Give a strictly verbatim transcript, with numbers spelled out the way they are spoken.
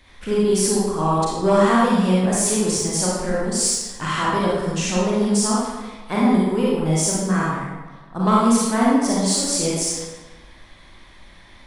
Pliny so-called, will have in him a seriousness of purpose, a habit of controlling himself, and an agreeableness of manner. Among his friends and associates,